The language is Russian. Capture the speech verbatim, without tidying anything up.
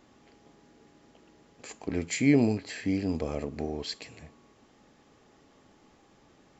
включи мультфильм барбоскины